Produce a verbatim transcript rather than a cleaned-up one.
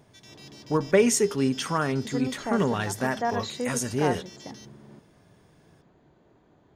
We're basically trying to eternalize that book as it is.